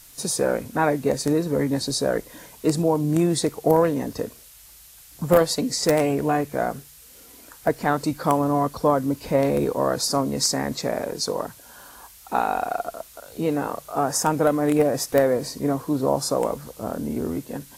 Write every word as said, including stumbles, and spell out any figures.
necessary. Not I guess, it is very necessary. Is more music oriented. Versing, say, like a, a County Cullen or a Claude McKay or a Sonia Sanchez or, uh, you know, uh, Sandra Maria Esteves, you know, who's also of uh, New Yorican.